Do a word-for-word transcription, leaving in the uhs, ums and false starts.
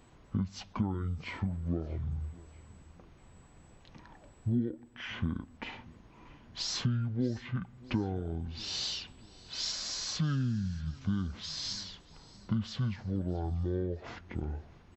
It's going to run. Watch it. See what it does. See this. This is what I'm after.